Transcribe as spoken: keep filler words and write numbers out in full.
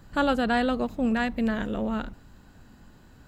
ถ้าเราจะได้เราก็คงได้ไปนานแล้วอะ